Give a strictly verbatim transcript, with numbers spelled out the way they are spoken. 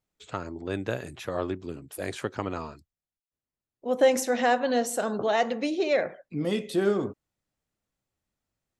time, Linda and Charlie Bloom. Thanks for coming on. Well, thanks for having us. I'm glad to be here. Me too.